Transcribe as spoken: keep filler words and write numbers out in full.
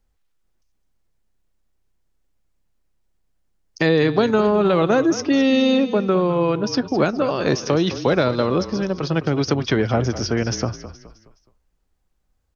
Eh, bueno, la verdad es que cuando no estoy jugando estoy fuera. La verdad es que soy una persona que me gusta mucho viajar, si te soy honesto.